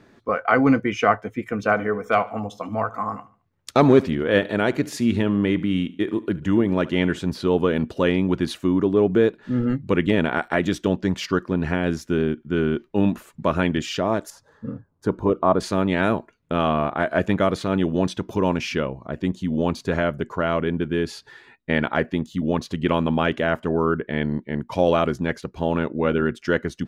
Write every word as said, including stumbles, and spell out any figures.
but I wouldn't be shocked if he comes out here without almost a mark on him. I'm with you, and I could see him maybe doing like Anderson Silva and playing with his food a little bit. Mm-hmm. But again, I, I just don't think Strickland has the the oomph behind his shots mm-hmm. to put Adesanya out. Uh, I, I think Adesanya wants to put on a show. I think he wants to have the crowd into this, and I think he wants to get on the mic afterward and and call out his next opponent, whether it's Dricus du